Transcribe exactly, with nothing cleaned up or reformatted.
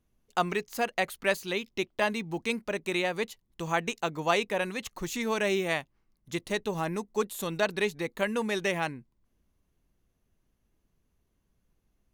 Amritsar express ਲਈ ਟਿਕਟਾਂ ਦੀ booking ਪ੍ਰਕਿਰਿਆ ਵਿੱਚ ਤੁਹਾਡੀ ਅਗਵਾਈ ਕਰਨ ਵਿੱਚ ਖੁਸ਼ੀ ਹੋ ਰਹੀ ਹੈ, ਜਿੱਥੇ ਤੁਹਾਨੂੰ ਕੁੱਝ ਸੁੰਦਰ ਦ੍ਰਿਸ਼ ਦੇਖਣ ਨੂੰ ਮਿਲਦੇ ਹਨ।